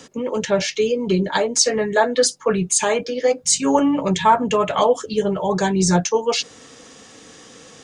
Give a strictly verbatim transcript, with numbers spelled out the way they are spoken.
unterstehen den einzelnen Landespolizeidirektionen und haben dort auch ihren organisatorischen